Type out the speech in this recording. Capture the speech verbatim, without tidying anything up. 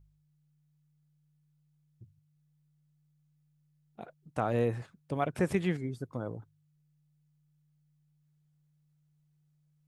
Ah, tá, é. Tomara que você se divirta com ela.